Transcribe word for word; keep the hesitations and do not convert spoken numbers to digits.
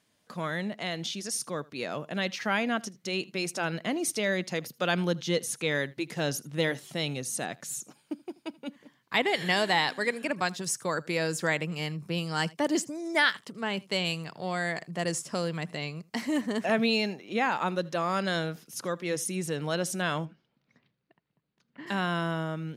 Capricorn, and she's a Scorpio. And I try not to date based on any stereotypes, but I'm legit scared because their thing is sex. I didn't know that. We're going to get a bunch of Scorpios writing in being like, that is not my thing, or that is totally my thing. I mean, yeah, on the dawn of Scorpio season, let us know. Um,